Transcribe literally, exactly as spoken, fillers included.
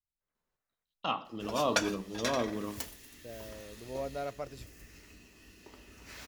Ah, me lo auguro, me lo auguro. Cioè, dovevo andare a partecipare